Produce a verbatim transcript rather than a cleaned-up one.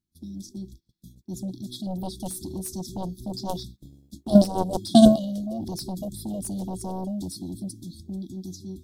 Also, das wird actually wichtigste ist, dass wir wirklich unsere Routine, dass wir Webfilmserie sorgen, dass wir auf uns achten und dass wir